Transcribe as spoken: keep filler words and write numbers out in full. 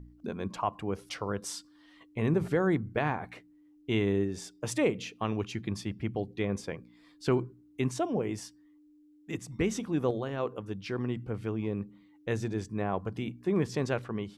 and then topped with turrets. And in the very back is a stage on which you can see people dancing. So in some ways, it's basically the layout of the Germany Pavilion as it is now. But the thing that stands out for me